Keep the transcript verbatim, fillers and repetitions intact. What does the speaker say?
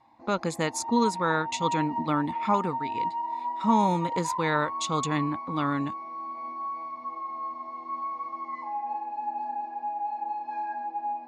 book is that school is where children learn how to read. Home is where children learn